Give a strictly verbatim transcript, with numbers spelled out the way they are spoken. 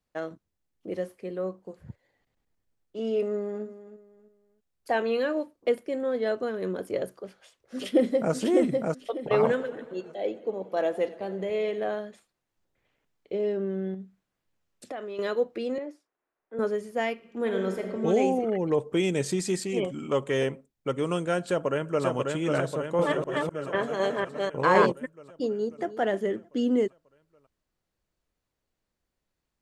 Miras qué loco. Y mm, también hago, es que no, yo hago demasiadas cosas. Ah, sí. Ah, Compré una wow. maquinita ahí como para hacer candelas. em, También hago pines. No sé si sabe, bueno, no sé cómo le dicen. Uh, los pines, sí, sí, sí. Sí. Lo que, lo que uno engancha, por ejemplo, en la mochila, esas cosas. Ajá, ajá. Hay Oh, una maquinita para hacer pines.